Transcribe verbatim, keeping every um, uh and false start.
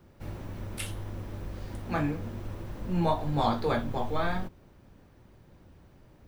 เหมือนหมอหมอตรวจบอกว่า